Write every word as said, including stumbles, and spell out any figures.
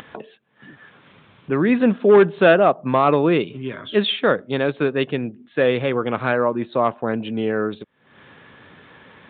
The reason Ford set up Model E yes. is sure, you know, so that they can say, hey, we're going to hire all these software engineers.